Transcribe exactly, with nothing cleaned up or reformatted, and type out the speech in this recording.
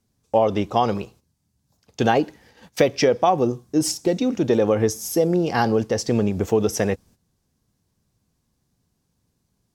or the economy. Tonight, Fed Chair Powell is scheduled to deliver his semi-annual testimony before the Senate.